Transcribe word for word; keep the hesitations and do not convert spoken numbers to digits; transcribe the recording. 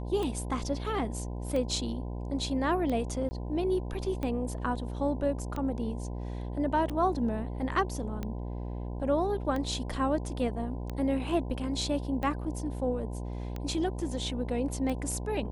"Yes, that it has," said she, and she now related many pretty things out of Holberg's comedies, and about Waldemar and Absalon. But all at once she cowered together, and her head began shaking backwards and forwards, and she looked as if she were going to make a spring.